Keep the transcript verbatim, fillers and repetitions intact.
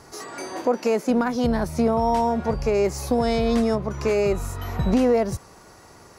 Porque es imaginación, porque es sueño, porque es diversión.